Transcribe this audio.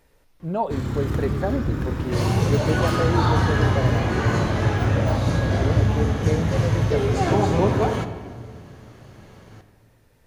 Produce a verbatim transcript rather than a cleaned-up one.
No, y pues precisamente porque yo quería pedir cosas para la mañana. Y bueno, ¿qué, qué internet está? ¿Cómo? ¿Cómo? ¿Cuál?